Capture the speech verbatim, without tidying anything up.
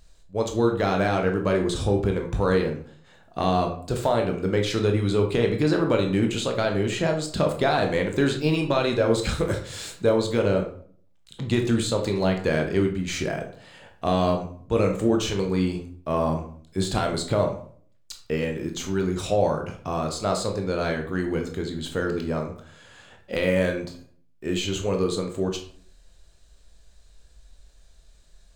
once word got out, everybody was hoping and praying uh, to find him, to make sure that he was okay, because everybody knew, just like I knew, Shad was a tough guy, man. If there's anybody that was gonna, that was gonna get through something like that, it would be Shad. Um, but unfortunately, um, his time has come, and it's really hard. Uh, it's not something that I agree with because he was fairly young, and it's just one of those unfortunate